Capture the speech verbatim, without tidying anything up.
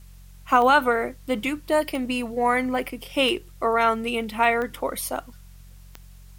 However, the dupta can be worn like a cape around the entire torso.